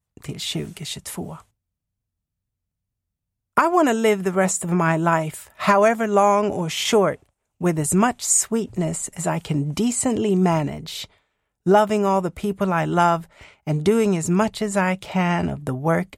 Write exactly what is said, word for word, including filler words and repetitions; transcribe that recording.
till tjugo tjugotvå. I want to live the rest of my life, however long or short, with as much sweetness as I can decently manage, loving all the people I love and doing as much as I can of the work